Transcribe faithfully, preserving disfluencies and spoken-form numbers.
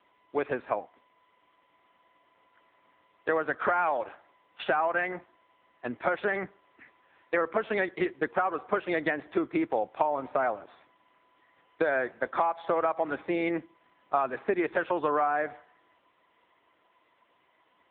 with his hope. There was a crowd shouting and pushing. They were pushing. The crowd was pushing against two people, Paul and Silas. The, the cops showed up on the scene. Uh, the city officials arrived.